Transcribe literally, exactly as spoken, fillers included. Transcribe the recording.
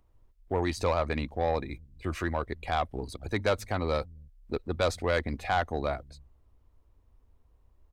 where we still have inequality through free market capitalism. I think that's kind of the, the, the best way I can tackle that.